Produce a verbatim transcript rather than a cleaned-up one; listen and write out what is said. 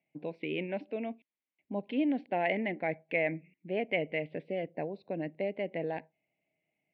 tosi innostunut. Mua kiinnostaa ennen kaikkea V T T:ssä se, että uskon, että V T T:llä